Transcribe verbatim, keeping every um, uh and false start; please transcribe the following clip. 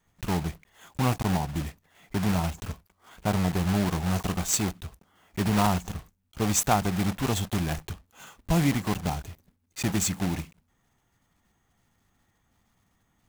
Trove, un altro mobile, ed un altro, l'armadio al muro, un altro cassetto, ed un altro, rovistate addirittura sotto il letto. Poi vi ricordate, siete sicuri.